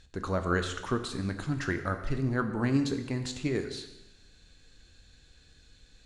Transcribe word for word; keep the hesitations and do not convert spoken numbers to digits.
The cleverest crooks in the country are pitting their brains against his.